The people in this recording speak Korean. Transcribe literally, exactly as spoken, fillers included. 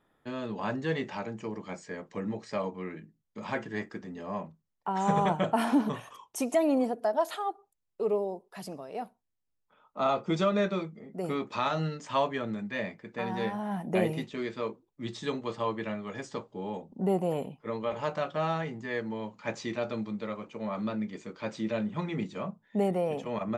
저는 완전히 다른 쪽으로 갔어요. 벌목 사업을 하기로 했거든요. 아, 직장인이셨다가 사업으로 가신 거예요? 아, 그전에도 네. 그 반 사업이었는데, 그때는 이제 아, 아이티 네. 쪽에서 위치 정보 사업이라는 걸 했었고, 네네. 그런 걸 하다가 이제 뭐 같이 일하던 분들하고 조금 안 맞는 게 있어요. 같이 일하는 형님이죠. 네네. 조금 안